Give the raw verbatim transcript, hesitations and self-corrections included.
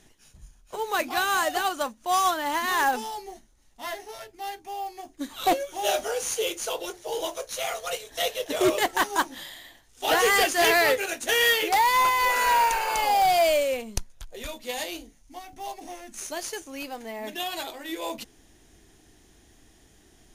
Oh my, my god, that was a fall and a half. My bum. I hurt my bum. I've never seen someone fall off a chair. What do you think you're doing? Yeah. What did you just hit under the team? Yay! Are you okay? My bum hurts. Let's just leave him there. Madonna, are you okay?